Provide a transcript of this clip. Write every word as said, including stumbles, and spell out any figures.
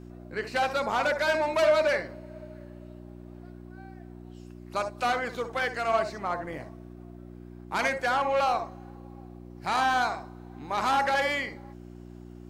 रिक्षाचं भाडं काय मुंबईमध्ये सत्तावीस रुपये करावं अशी मागणी आहे आणि त्यामुळं हा महागाई